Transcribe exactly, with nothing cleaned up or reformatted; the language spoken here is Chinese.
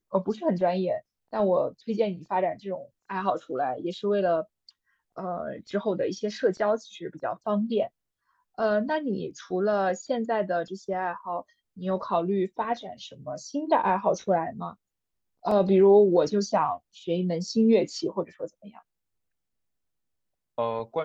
呃不是很专业，但我推荐你发展这种爱好出来，也是为了呃之后的一些社交其实比较方便。呃，那你除了现在的这些爱好，你有考虑发展什么新的爱好出来吗？呃，比如我就想学一门新乐器，或者说怎么样？